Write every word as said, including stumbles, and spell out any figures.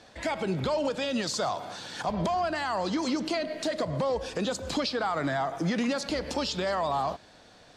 Up and go within yourself. A bow and arrow, you, you can't take a bow and just push it out in the air. You just can't push the arrow out.